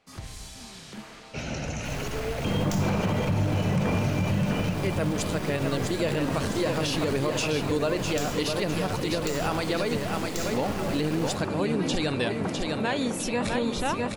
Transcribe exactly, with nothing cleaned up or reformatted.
Eta mustraken bigarren partia hasi gabe hotz godaletxea eskian hartu gabe amaia bai. Bon, lehen mustrak hori untxaigandean. Bai, zigarri untxa.